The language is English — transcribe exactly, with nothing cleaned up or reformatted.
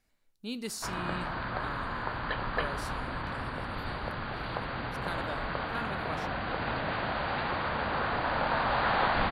Need to see um, what else he can It's kind of a kind of a question.